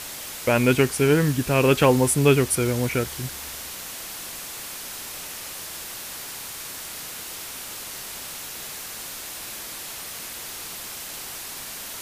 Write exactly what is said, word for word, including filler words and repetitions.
Ben de çok severim. Gitarda çalmasını da çok seviyorum o şarkıyı.